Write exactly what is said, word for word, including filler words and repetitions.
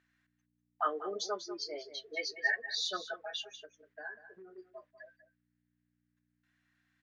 Alguns dels dissenys més grans són capaços de flotar un helicòpter.